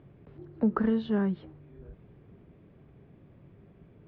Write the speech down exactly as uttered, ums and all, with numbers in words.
угрожай